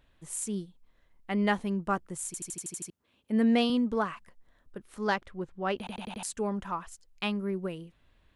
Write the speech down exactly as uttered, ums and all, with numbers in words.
The sea, and nothing but the sea. In the main black, but flecked with white storm-tossed, angry wave.